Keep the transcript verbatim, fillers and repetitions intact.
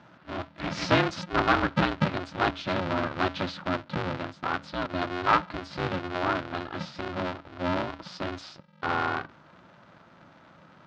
Since November tenth against Lecce, where Lecce scored two against Lazio, they have not conceded more than a single goal since uh,